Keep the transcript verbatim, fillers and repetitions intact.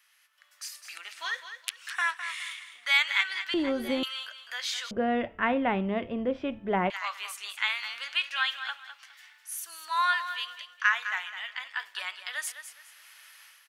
Beautiful. Then I will be using the sugar eyeliner in the shade black, obviously, and will be drawing a small winged eyeliner, and again it is